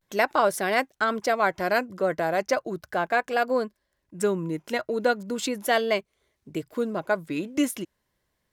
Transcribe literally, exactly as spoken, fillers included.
फाटल्या पावसाळ्यांत आमच्या वाठारांत गटाराच्या उदकाकाक लागून जमनींतलें उदक दूशीत जाल्लें देखून म्हाका वीट दिसली.